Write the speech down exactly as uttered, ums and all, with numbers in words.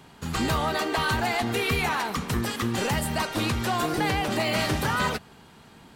Non andare via, resta qui con me dentro.